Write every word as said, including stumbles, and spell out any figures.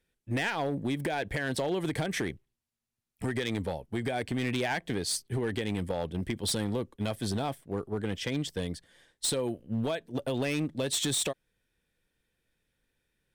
Now we've got parents all over the country who are getting involved. We've got community activists who are getting involved and people saying, look, enough is enough. We're, we're going to change things. So what, Elaine, let's just start.